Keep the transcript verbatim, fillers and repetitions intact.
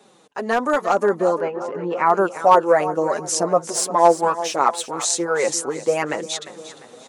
A number of other buildings in the outer quadrangle and some of the small workshops were seriously damaged.